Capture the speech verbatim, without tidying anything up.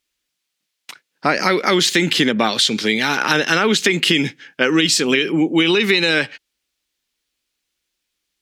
I, I, I was thinking about something, I, and, and I was thinking uh, recently, we live in a